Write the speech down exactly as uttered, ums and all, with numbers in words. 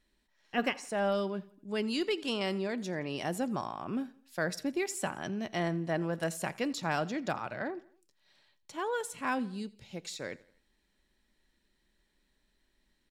Okay. So when you began your journey as a mom, first with your son and then with a second child, your daughter, tell us how you pictured